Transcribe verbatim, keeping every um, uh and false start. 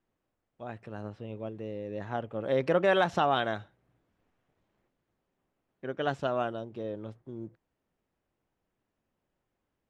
Buah, es que las dos son igual de, de hardcore. Eh, creo que la sabana. Creo que la sabana, aunque no. mm,